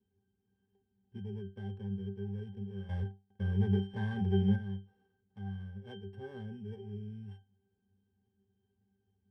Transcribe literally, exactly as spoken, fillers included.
people look back on the, the Reagan era uh, a little bit fondly now. Uh, at the time, it was